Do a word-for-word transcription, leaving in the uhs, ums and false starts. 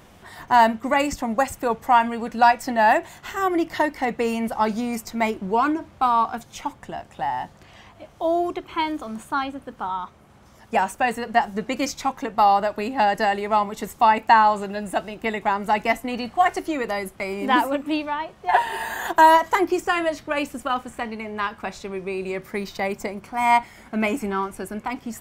Um, Grace from Westfield Primary would like to know, how many cocoa beans are used to make one bar of chocolate, Claire? It all depends on the size of the bar. Yeah, I suppose that, that the biggest chocolate bar that we heard earlier on, which was five thousand and something kilograms, I guess needed quite a few of those beans. That would be right, yeah. Uh, thank you so much, Grace, as well, for sending in that question. We really appreciate it. And Claire, amazing answers. And thank you